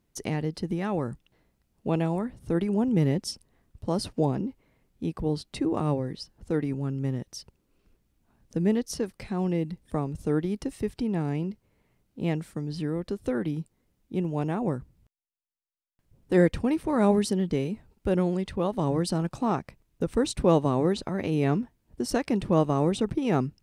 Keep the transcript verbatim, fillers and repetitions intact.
is added to the hour. one hour, thirty-one minutes, plus one equals two hours, thirty-one minutes. The minutes have counted from thirty to fifty-nine and from zero to thirty in one hour. There are twenty-four hours in a day, but only twelve hours on a clock. The first twelve hours are A M, the second twelve hours are P M